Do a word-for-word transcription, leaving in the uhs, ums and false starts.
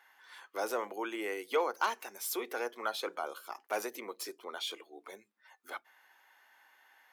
ואז הם אמרו לי, יו, אה, אתה נשוי, תראה תמונה של בעלך. ואז הייתי מוציא תמונה של רובן, וה...